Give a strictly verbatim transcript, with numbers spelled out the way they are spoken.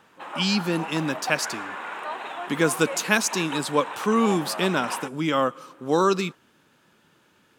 even in the testing. Because the testing is what proves in us that we are worthy.